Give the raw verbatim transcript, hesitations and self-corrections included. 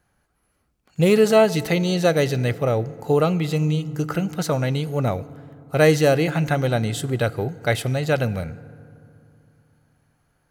नैरोजा जिथाइनि जागायजेन्नायफोराव खौरां बिजोंनि गोख्रों फोसावनायनि उनाव रायजोआरि हान्था-मेलानि सुबिदाखौ गायसननाय जादोंमोन।